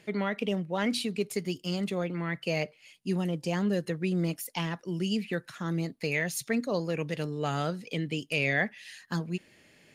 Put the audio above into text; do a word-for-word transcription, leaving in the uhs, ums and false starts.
market. And once you get to the Android market, you want to download the Remix app, leave your comment there, sprinkle a little bit of love in the air. Uh, we